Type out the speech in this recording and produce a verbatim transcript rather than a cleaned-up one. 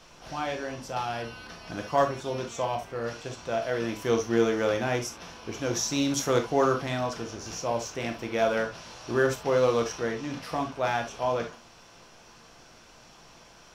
quieter inside, and the carpet's a little bit softer. Just uh, everything feels really, really nice. There's no seams for the quarter panels because this is all stamped together. The rear spoiler looks great. New trunk latch, all the